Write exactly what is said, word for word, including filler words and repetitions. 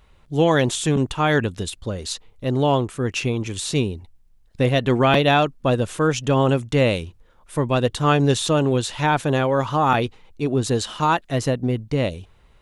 Lawrence soon tired of this place and longed for a change of scene. They had to ride out by the first dawn of day, for by the time the sun was half an hour high, it was as hot as at midday.